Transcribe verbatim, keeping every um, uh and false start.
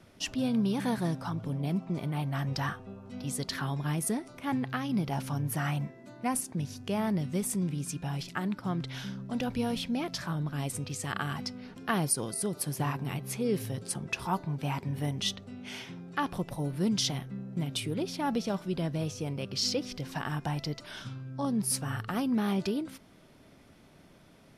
spielen mehrere Komponenten ineinander. Diese Traumreise kann eine davon sein. Lasst mich gerne wissen, wie sie bei euch ankommt und ob ihr euch mehr Traumreisen dieser Art, also sozusagen als Hilfe zum Trockenwerden wünscht. Apropos Wünsche, natürlich habe ich auch wieder welche in der Geschichte verarbeitet, und zwar einmal den